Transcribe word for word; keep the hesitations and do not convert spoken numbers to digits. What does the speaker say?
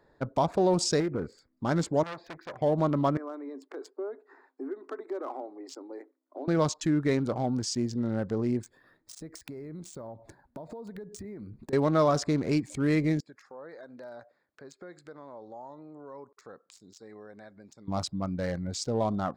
The Buffalo Sabres, minus one oh six at home on the money line against Pittsburgh. They've been pretty good at home recently. Only lost two games at home this season, and I believe six games. So Buffalo's a good team. They won their last game eight three against Detroit, and uh, Pittsburgh's been on a long road trip since they were in Edmonton last Monday, and they're still on that